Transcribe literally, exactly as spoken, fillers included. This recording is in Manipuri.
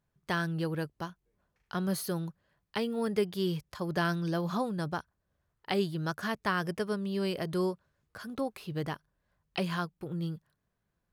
ꯇꯥꯡ ꯌꯧꯔꯛꯄ ꯑꯃꯁꯨꯡ ꯑꯩꯉꯣꯟꯗꯒꯤ ꯊꯧꯗꯥꯡ ꯂꯧꯍꯧꯅꯕ ꯑꯩꯒꯤ ꯃꯈꯥ ꯇꯥꯒꯗꯕ ꯃꯤꯑꯣꯏ ꯑꯗꯨ ꯈꯪꯗꯣꯛꯈꯤꯕꯗ ꯑꯩꯍꯥꯛ ꯄꯨꯛꯅꯤꯡ